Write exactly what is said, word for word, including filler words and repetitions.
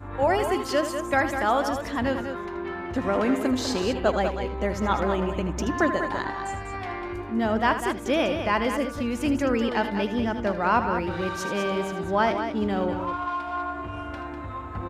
Or is it just Garcelle just kind of throwing some shade, but like there's not really anything deeper than that? No, that's a dig. That is accusing Dorit of making up the robbery, which is what, you know,